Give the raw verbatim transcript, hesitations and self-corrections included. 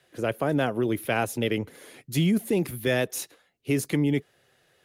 because I find that really fascinating. Do you think that his communication